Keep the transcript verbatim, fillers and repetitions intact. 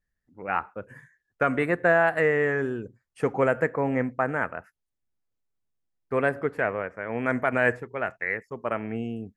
Guau. También está el chocolate con empanadas. ¿Tú lo has escuchado esa? Una empanada de chocolate. Eso para mí.